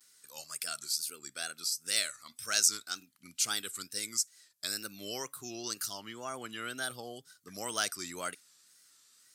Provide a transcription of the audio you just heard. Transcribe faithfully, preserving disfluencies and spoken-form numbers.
oh my god, this is really bad. I'm just there. I'm present. I'm, I'm trying different things. And then the more cool and calm you are when you're in that hole, the more likely you are to